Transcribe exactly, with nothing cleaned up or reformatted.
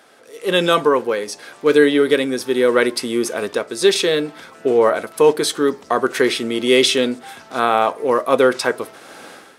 in a number of ways. Whether you are getting this video ready to use at a deposition or at a focus group, arbitration mediation, uh, or other type of